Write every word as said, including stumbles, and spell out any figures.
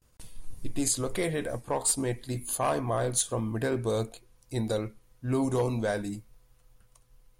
It is located approximately five miles from Middelburg in the Loudon Valley.